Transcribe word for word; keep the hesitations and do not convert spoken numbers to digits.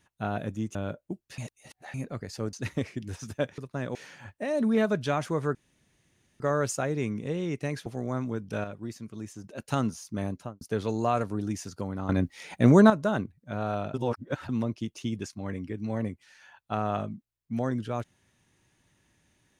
Uh, Aditi, uh, oops, okay, so it's and we have a Joshua Vergara sighting. Hey, thanks for one with uh, recent releases. Uh, tons, man, tons. There's a lot of releases going on, and and we're not done. Uh, little monkey tea this morning. Good morning, um, morning, Josh.